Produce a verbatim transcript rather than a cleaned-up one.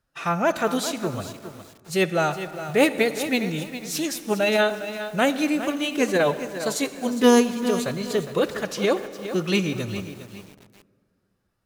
हांआ थाद'सिगौमोन जेब्ला बे बेट्समेननि सिक्स बुनाया नायगिरिफोरनि गेजेराव सासे उन्दै हिनजावसानि जोबोद खाथियाव गोग्लैहैदोंमोन।